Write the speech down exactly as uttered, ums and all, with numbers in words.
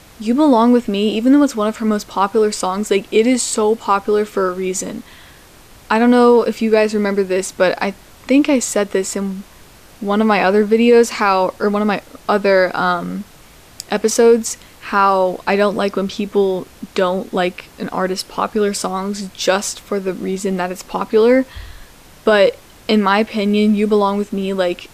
You Belong With Me, even though it's one of her most popular songs, like, it is so popular for a reason. I don't know if you guys remember this, but I think I said this in one of my other videos, how, or one of my other um, episodes, how I don't like when people don't like an artist's popular songs just for the reason that it's popular. But in my opinion, You Belong With Me, like,